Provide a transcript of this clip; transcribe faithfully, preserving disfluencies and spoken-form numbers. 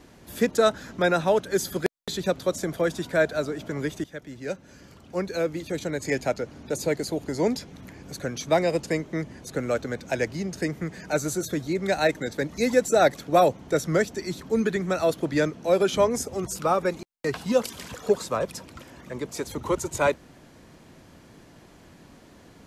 fitter, meine Haut ist frisch, ich habe trotzdem Feuchtigkeit, also ich bin richtig happy hier. Und äh, wie ich euch schon erzählt hatte, das Zeug ist hochgesund. Es können Schwangere trinken, es können Leute mit Allergien trinken. Also es ist für jeden geeignet. Wenn ihr jetzt sagt, wow, das möchte ich unbedingt mal ausprobieren, eure Chance. Und zwar, wenn ihr hier hochswiped, dann gibt es jetzt für kurze Zeit